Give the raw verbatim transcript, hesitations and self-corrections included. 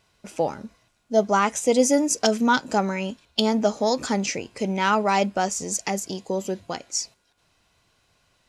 reform. The black citizens of Montgomery and the whole country could now ride buses as equals with whites.